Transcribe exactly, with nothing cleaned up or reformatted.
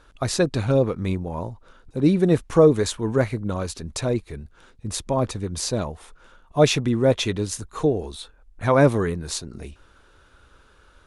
I said to Herbert, meanwhile, that even if Provis were recognised and taken, in spite of himself, I should be wretched as the cause, however innocently.